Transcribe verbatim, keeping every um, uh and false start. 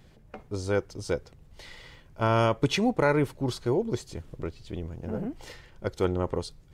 зет зет. А почему прорыв в Курской области, обратите внимание, mm-hmm. да? Актуальный вопрос,